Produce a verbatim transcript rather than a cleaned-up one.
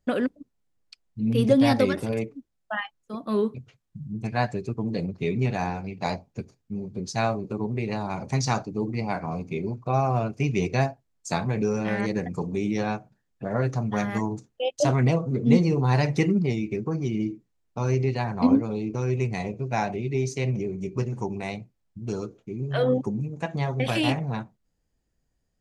nội luôn, Ừ, thì thực đương nhiên ra là tôi thì vẫn sẽ tôi vài số. Ừ. thực ra thì tôi cũng định kiểu như là hiện tại thực, tuần sau thì tôi cũng đi ra, tháng sau thì tôi cũng đi Hà Nội kiểu có tí việc á, sẵn rồi đưa À. gia đình cùng đi uh, rồi đó đi tham quan À. luôn. Xong rồi nếu Ừ. nếu như mà tháng chín thì kiểu có gì tôi đi ra Hà Ừ. Nội rồi tôi liên hệ với bà để đi xem dự duyệt binh cùng này cũng được, kiểu Ừ. cũng cách nhau cũng Thế vài thì tháng mà.